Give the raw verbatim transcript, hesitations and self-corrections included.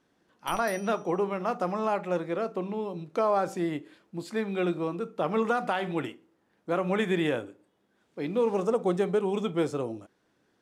ஆனால் என்ன கொடுமைன்னா தமிழ்நாட்டில் இருக்கிற தொண்ணூ முக்கால்வாசி முஸ்லீம்களுக்கு வந்து தமிழ் தான் தாய்மொழி, வேறு மொழி தெரியாது. இப்போ இன்னொரு புறத்தில் கொஞ்சம் பேர் உருது பேசுகிறவங்க.